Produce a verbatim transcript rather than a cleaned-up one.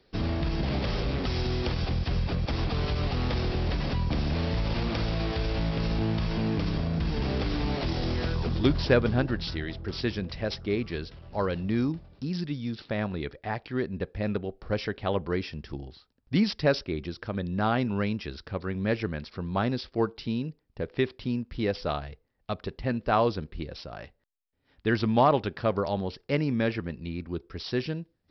Fluke seven hundred series precision test gauges are a new, easy-to-use family of accurate and dependable pressure calibration tools. These test gauges come in nine ranges covering measurements from minus fourteen to fifteen P S I, up to ten thousand P S I. There's a model to cover almost any measurement need with precision